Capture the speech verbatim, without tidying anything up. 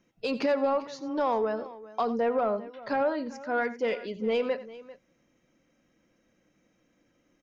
In Kerouac's novel On the Run, Caroline's character is named